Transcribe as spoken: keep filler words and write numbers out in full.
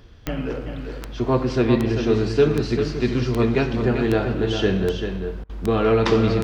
Je crois que ça vient d'une chose simple, c'est que c'était toujours un gars qui fermait la, la chaîne. Bon, alors là, comme ils